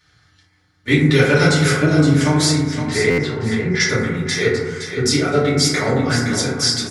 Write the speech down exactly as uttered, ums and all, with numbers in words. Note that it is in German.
Wegen der relativ hohen Flexibilität und Instabilität wird sie allerdings kaum eingesetzt.